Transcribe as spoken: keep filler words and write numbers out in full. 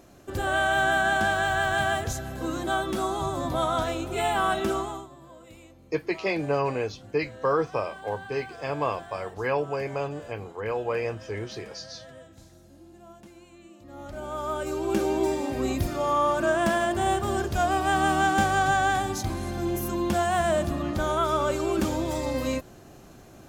It became known as Big Bertha or Big Emma by railwaymen and railway enthusiasts.